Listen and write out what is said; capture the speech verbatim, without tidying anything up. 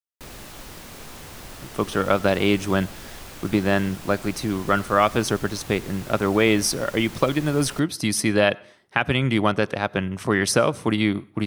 folks are of that age when would be then likely to run for office or participate in other ways. Are you plugged into those groups? Do you see that happening? Do you want that to happen for yourself? What do you what do